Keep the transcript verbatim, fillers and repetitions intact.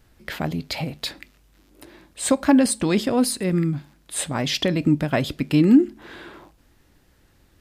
Qualität. So kann es durchaus im zweistelligen Bereich beginnen